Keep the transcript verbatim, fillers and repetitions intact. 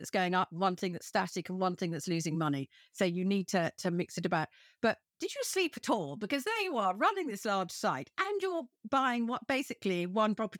that's going up, one thing that's static, and one thing that's losing money. So you need to, to mix it about. But did you sleep at all? Because there you are running this large site and you're buying what basically one property